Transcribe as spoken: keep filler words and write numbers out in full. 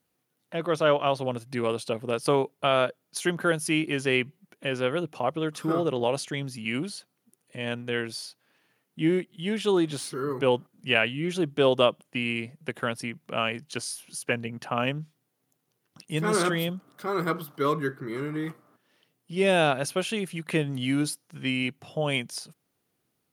And of course, I also wanted to do other stuff with that. So uh, Stream Currency is a is a really popular tool huh. that a lot of streams use, and there's you usually just True. build yeah you usually build up the the currency by just spending time in kinda the stream. Kind of helps build your community. Yeah, especially if you can use the points